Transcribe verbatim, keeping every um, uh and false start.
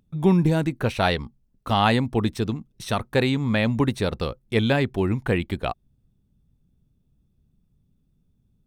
ഗുൺഡ്യാദിക്കഷായം കായം പൊടിച്ചതും ശർക്കരയും മേമ്പൊടി ചേർത്ത് എല്ലായ്പോഴും കഴിക്കുക